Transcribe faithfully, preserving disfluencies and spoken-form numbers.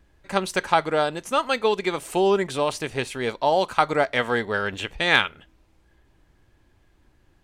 When it comes to Kagura, and it's not my goal to give a full and exhaustive history of all Kagura everywhere in Japan.